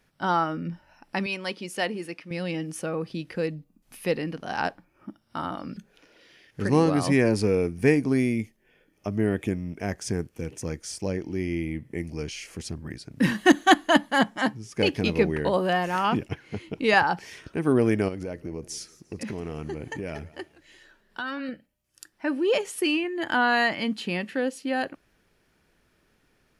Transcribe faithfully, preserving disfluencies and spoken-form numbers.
Um, I mean, like you said, he's a chameleon, so he could fit into that. Um, as long well. as he has a vaguely American accent that's like slightly English for some reason. It's got kind of a weird. You could pull that off. Yeah. yeah. Never really know exactly what's what's going on, but yeah. Um, have we seen uh, Enchantress yet?